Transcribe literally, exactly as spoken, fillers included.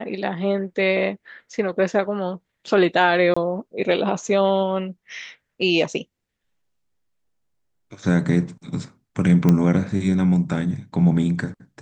y la gente, sino que sea como solitario y relajación y así. O sea que, o sea, por ejemplo, un lugar así, una montaña, como Minca,